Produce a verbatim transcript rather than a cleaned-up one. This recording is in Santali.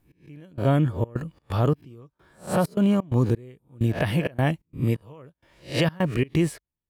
ᱛᱤᱱᱟᱹᱜ ᱜᱟᱱ ᱦᱚᱲ ᱵᱷᱟᱨᱚᱛᱤᱭᱚ ᱥᱟᱥᱚᱱᱤᱭᱟᱹ ᱢᱩᱫᱽᱨᱮ ᱩᱱᱤ ᱛᱟᱦᱮᱸ ᱠᱟᱱᱟᱭ ᱢᱤᱫ ᱦᱚᱲ ᱡᱟᱦᱟᱸᱭ ᱵᱨᱤᱴᱤᱥ